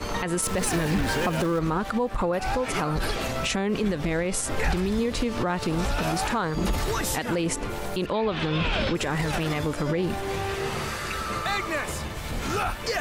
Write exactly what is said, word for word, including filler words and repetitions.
as a specimen of the remarkable poetical talent shown in the various diminutive writings of his time, at least in all of them which I have been able to read.